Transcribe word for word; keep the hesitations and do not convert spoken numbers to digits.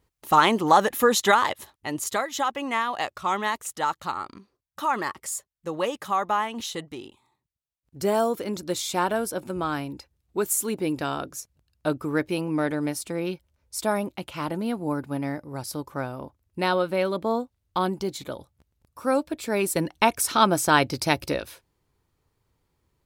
Find love at first drive and start shopping now at CarMax dot com. CarMax, the way car buying should be. Delve into the shadows of the mind with Sleeping Dogs, a gripping murder mystery starring Academy Award winner Russell Crowe. Now available on digital. Crowe portrays an ex-homicide detective.